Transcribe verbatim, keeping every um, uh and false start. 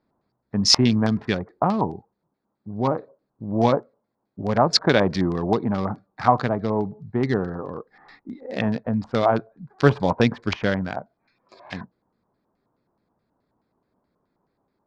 and seeing them feel like, "Oh, what what what else could I do?" Or what, you know, "How could I go bigger?" Or and and so I first of all, thanks for sharing that. And